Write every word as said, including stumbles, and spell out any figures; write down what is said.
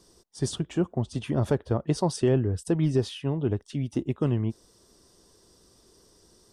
Ces structures constituent un facteur essentiel de la stabilisation de l'activité économique.